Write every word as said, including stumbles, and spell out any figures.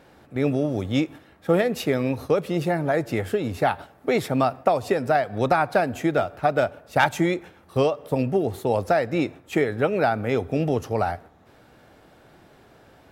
零五五一。首先，请和平先生来解释一下，为什么到现在五大战区的它的辖区和总部所在地却仍然没有公布出来？